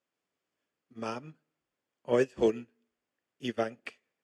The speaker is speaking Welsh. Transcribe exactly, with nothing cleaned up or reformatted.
Mam oedd hwn, ifanc.